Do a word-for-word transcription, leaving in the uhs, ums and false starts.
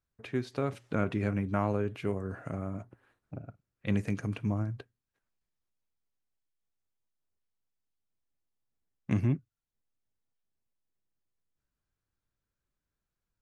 two stuff? Uh, do you have any knowledge or uh, uh, anything come to mind? Mm-hmm.